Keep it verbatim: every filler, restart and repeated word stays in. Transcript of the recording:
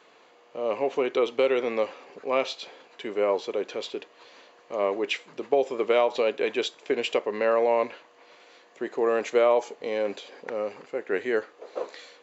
Uh, hopefully it does better than the last two valves that I tested, uh, which the both of the valves I, I just finished up a Marilon three quarter inch valve, and uh, in fact right here